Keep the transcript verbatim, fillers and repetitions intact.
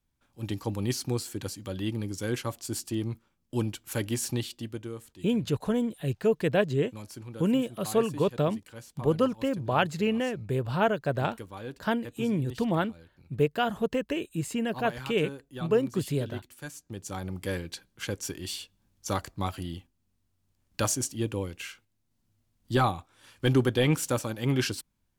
und den Kommunismus für das überlegene Gesellschaftssystem und vergiss nicht die Bedürftigen. ᱤᱧ ᱡᱚᱠᱷᱚᱱᱤᱧ ᱟᱹᱭᱠᱟᱹᱣ ᱠᱮᱫᱟ ᱡᱮ ᱩᱱᱤ ᱟᱥᱚᱞ ᱜᱚᱛᱚᱢ ᱵᱚᱫᱚᱞᱛᱮ ᱵᱟᱨᱡᱨᱤᱱᱮ ᱵᱮᱵᱷᱟᱨ ᱟᱠᱟᱫᱟ ᱠᱷᱟᱱ ᱤᱧ ᱧᱩᱛᱩᱢᱟᱱ ᱵᱮᱠᱟᱨ ᱦᱚᱛᱮᱛᱮ ᱤᱥᱤᱱ ᱟᱠᱟᱫ ᱠᱮᱠ ᱵᱟᱹᱧ ᱠᱩᱥᱤᱭᱟᱫᱟ. Fest mit seinem Geld, schätze ich, sagt Marie. Das ist ihr Deutsch. Ja, wenn du bedenkst, dass ein englisches